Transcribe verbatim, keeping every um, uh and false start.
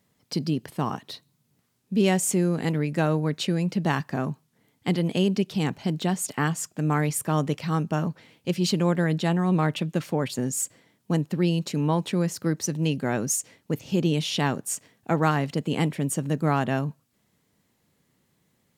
to deep thought. Biassou and Rigaud were chewing tobacco, and an aide-de-camp had just asked the Maréchal de Campo if he should order a general march of the forces, when three tumultuous groups of Negroes, with hideous shouts, arrived at the entrance of the grotto.